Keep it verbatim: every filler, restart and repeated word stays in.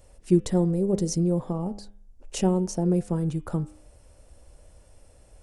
If you tell me what is in your heart, perchance I may find you comfort.